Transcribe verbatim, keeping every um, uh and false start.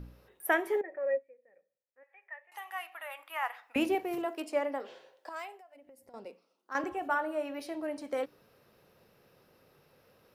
సంచలన కామెంట్స్ చేశారు. అంటే ఖచ్చితంగా ఇప్పుడు ఎన్టీఆర్ బీజేపీలోకి చేరడం ఖాయంగా వినిపిస్తోంది. అందుకే బాలయ్య ఈ విషయం గురించి తెలి